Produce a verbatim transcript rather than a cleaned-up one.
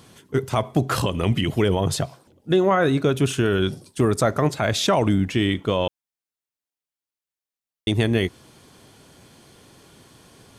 它不可能比互联网小。另外一个就是就是在刚才效率这个今天这个